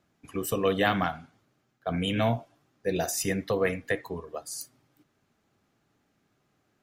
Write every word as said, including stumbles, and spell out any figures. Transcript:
Incluso lo llaman "camino de las ciento veinte curvas".